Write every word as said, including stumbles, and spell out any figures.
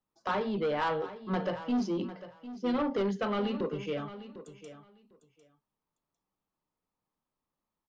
l'espai ideal, metafísic, i en el temps de la litúrgia.